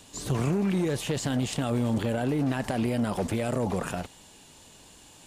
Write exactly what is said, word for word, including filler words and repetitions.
სრულიად შესანიშნავი მომღერალი ნატალია ნაყოფია, როგორ ხარ?